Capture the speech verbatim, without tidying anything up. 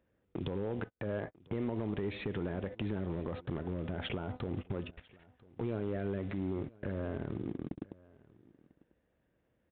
dolog. Én magam részéről erre kizárólag azt a megoldást látom, hogy olyan jellegű